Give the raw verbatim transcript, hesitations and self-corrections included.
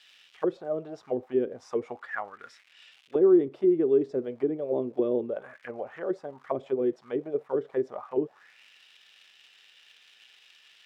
personality dysmorphia, and social cowardice. Larry and Keeg, at least, have been getting along well, and, that, and what Harrison postulates may be the first case of a host